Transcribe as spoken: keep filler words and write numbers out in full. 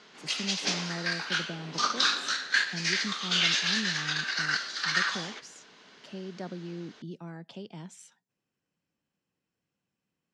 It's a singer-songwriter for the band The Clips, and you can find them online at The Clips, K W E R K S,